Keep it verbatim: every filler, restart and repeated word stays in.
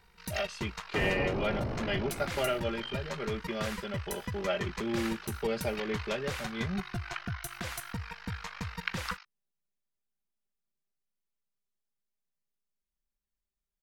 Así que bueno, me gusta jugar al vóley playa, pero últimamente no puedo jugar. ¿Y tú, tú juegas al vóley playa también?